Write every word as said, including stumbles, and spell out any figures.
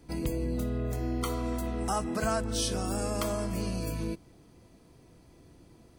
abbracciami.